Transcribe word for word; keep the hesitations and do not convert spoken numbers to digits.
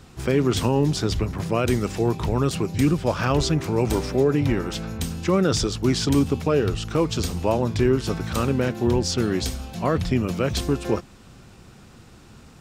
Favors Homes has been providing the Four Corners with beautiful housing for over forty years. Join us as we salute the players, coaches, and volunteers of the Connie Mack World Series. Our team of experts will